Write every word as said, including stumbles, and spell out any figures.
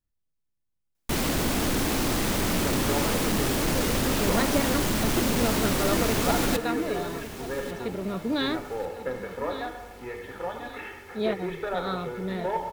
Cuma aja mas pasti bunga-bunga. Kalau aku rekomendasi kamu ya pasti berbunga-bunga. Iya, oh, benar.